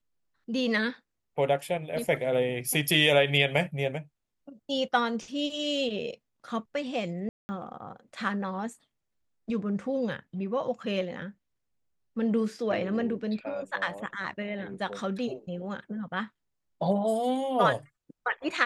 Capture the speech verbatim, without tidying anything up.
ดีนะ production มี effect อะไร ซี จี อะไรเนียนไหมเนียนไหมมีตอนที่เขาไปเห็นเอ่อธานอสอยู่บนทุ่งอ่ะบีว่าโอเคเลยนะ มันดูสวยดูแล้วมันดูเป็นทุ่งธาสะนอสอาดสะอาดไปเลยหลังจากอยู่บนเขาดีดทุ่งนิ้วอ่ะนึกออกปะอ๋อก่อนก่อนที่ธา